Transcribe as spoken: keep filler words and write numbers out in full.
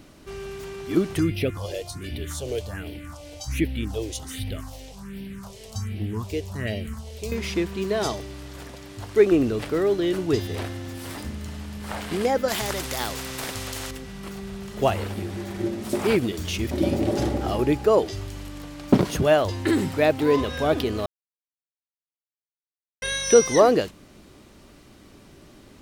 You two chuckleheads need to simmer down. Shifty knows his stuff. Look at that. Here's Shifty now, bringing the girl in with him. Never had a doubt. Quiet, you. Evening, Shifty. How'd it go? Swell. Grabbed her in the parking lot. Took longer.